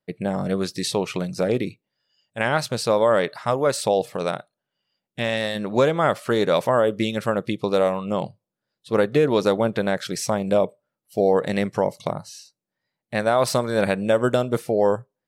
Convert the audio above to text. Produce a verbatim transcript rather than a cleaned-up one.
now, and it was the social anxiety. And I asked myself, all right, how do I solve for that? And what am I afraid of? All right, being in front of people that I don't know. So what I did was I went and actually signed up for an improv class. And that was something that I had never done before.